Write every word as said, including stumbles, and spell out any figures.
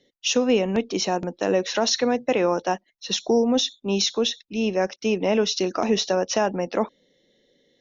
Suvi on nutiseadmetele üks raskemaid perioode, sest kuumus, niiskus, liiv ja aktiivne elustiil kahjustavad seadmeid rohkem.